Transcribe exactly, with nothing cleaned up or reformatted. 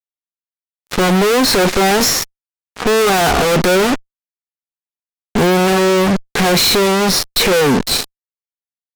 For most of us who are older, we know passions change.